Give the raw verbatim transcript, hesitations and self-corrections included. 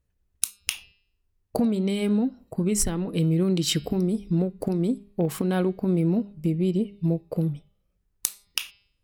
kumi n'emu kubisamu emirundi kikumi mu kkumi ofuna lukumi mu bibiri mu kkumi.